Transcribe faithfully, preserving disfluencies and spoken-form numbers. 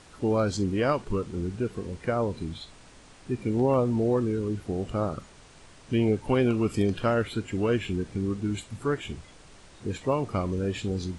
equalizing the output in the different localities, it can run more nearly full time. Being acquainted with the entire situation, it can reduce the friction. A strong combination is